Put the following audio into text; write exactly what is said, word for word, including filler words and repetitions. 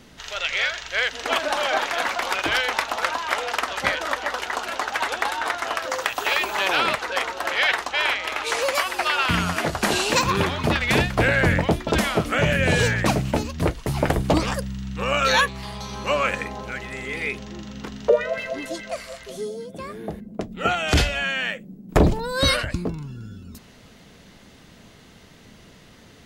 Para qué? Es muy bueno.